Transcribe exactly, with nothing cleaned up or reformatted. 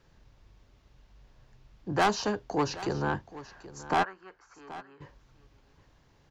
даша кошкина старые серии